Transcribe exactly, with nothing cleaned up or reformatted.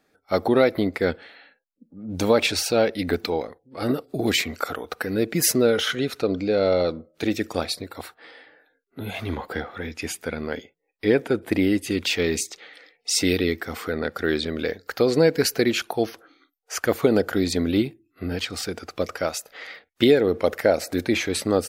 Аккуратненько, два часа и готово. Она очень короткая, написана шрифтом для третьеклассников. Но я не мог ее пройти стороной. Это третья часть серии «Кафе на краю земли». Кто знает из старичков, с «Кафе на краю земли» начался этот подкаст. Первый подкаст в две тысячи восемнадцатом